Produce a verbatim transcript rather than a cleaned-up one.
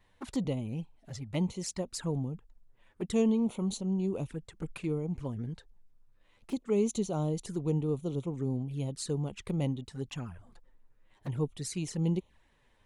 After day, as he bent his steps homeward, returning from some new effort to procure employment, Kit raised his eyes to the window of the little room he had so much commended to the child, and hoped to see some indication.